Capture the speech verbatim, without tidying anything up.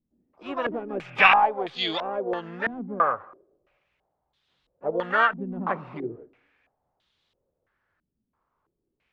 Even if I must die with you, I will never, I will not deny you.